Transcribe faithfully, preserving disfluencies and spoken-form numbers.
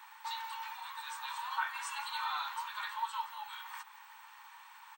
陣取る攻撃ですね。このペース的にはそれから表情フォーム